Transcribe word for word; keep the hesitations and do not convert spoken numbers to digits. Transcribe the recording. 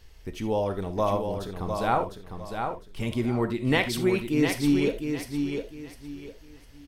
that you all are going to love once it comes out. It comes out. Can't give you more. De- next week is the is the